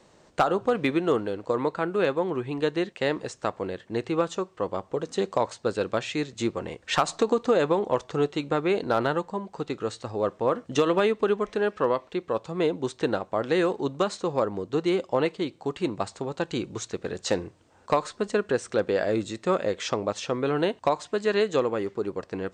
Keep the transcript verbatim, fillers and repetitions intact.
তার উপর বিভিন্ন উন্নয়ন কর্মকাণ্ড এবং রোহিঙ্গাদের ক্যাম্প স্থাপনের নেতিবাচক প্রভাব পড়েছে কক্সবাজারবাসীর জীবনে। স্বাস্থ্যগত এবং অর্থনৈতিকভাবে নানা রকম ক্ষতিগ্রস্ত হওয়ার পর জলবায়ু পরিবর্তনের প্রভাবটি প্রথমে বুঝতে না পারলেও উদ্বাস্তু হওয়ার মধ্য দিয়ে অনেকেই কঠিন বাস্তবতাটি বুঝতে পেরেছেন। কক্সবাজার প্রেস ক্লাবে আয়োজিত এক সংবাদ সম্মেলনে কক্সবাজারে জলবায়ু পরিবর্তনের